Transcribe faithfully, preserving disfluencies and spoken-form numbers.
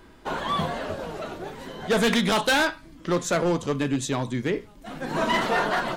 Il a fait du gratin. Claude Sarraute revenait d'une séance d'U V.